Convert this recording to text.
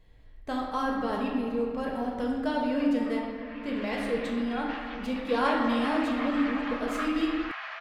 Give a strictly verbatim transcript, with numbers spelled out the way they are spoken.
तां हर बारी मेरे उप्पर आतंक हावी होई जंदा ऐ ते में सोचनी आं जे क्या नेहा जीवन रूप असें गी